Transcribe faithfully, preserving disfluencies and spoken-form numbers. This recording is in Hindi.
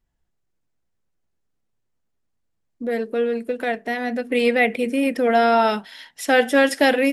बिल्कुल बिल्कुल करते हैं। मैं तो फ्री बैठी थी, थोड़ा सर्च वर्च कर रही